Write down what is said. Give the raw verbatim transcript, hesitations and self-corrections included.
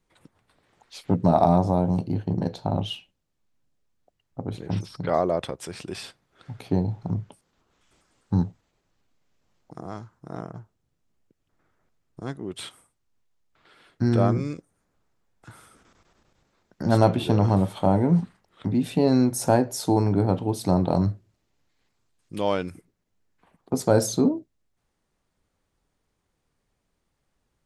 Ich würde mal A sagen, Eremitage. Aber ich Nee, kann es es ist nicht. Gala tatsächlich. Okay. Dann, hm. Ah, ah, na gut. Hm, Dann Dann schon habe ich hier nochmal wieder eine Frage. Wie vielen Zeitzonen gehört Russland an? neun. Das weißt du?